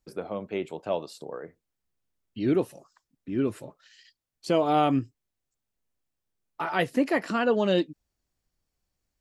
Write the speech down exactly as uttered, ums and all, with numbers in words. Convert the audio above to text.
the homepage will tell the story. Beautiful, beautiful. So um, I, I think I kind of want to